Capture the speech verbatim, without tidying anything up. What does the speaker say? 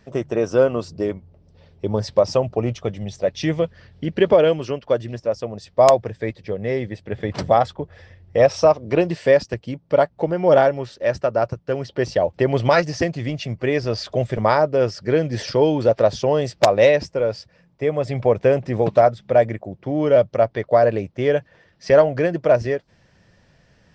quarenta e três anos de emancipação político-administrativa e preparamos, junto com a administração municipal, o prefeito Dionei, vice-prefeito Vasco, essa grande festa aqui para comemorarmos esta data tão especial. Temos mais de cento e vinte empresas confirmadas, grandes shows, atrações, palestras, temas importantes voltados para a agricultura, para a pecuária leiteira. Será um grande prazer